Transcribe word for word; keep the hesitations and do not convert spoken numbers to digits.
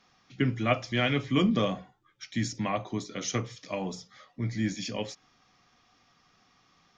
Ich bin platt wie eine Flunder, stieß Markus erschöpft aus und ließ sich aufs